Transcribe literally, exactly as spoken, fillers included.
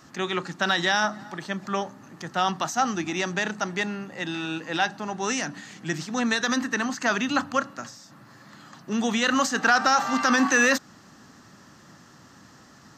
Creo que los que están allá, por ejemplo, que estaban pasando y querían ver también el, el acto, no podían. Y les dijimos inmediatamente, tenemos que abrir las puertas. Un gobierno se trata justamente de eso.